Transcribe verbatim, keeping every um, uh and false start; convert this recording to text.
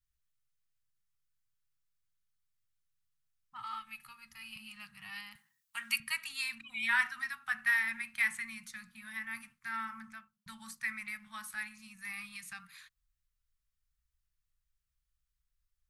हाँ, मेरे को भी तो यही लग रहा है। और दिक्कत ये भी है यार, तुम्हें तो पता है मैं कैसे नेचर की हूँ, है ना, कितना मतलब दोस्त है मेरे, बहुत सारी चीजें हैं ये सब।